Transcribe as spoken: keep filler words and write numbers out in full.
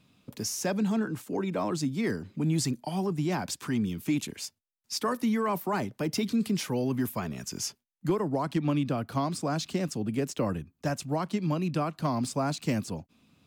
up to seven hundred forty dollars a year when using all of the app's premium features. Start the year off right by taking control of your finances. Go to rocketmoney.com slash cancel to get started. That's rocketmoney.com slash cancel.